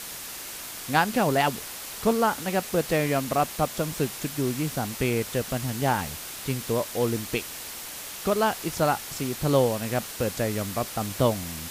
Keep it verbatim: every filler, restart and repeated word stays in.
งานเข้าแล้วคนละนะครับเปิดใจยอมรับทัพช้างศึกชุดยูยี่สิบสามปีเจอปัญหาใหญ่จริงตัวโอลิมปิกคนละอิสระศรีทะโลนะครับเปิดใจยอมรับตามตรง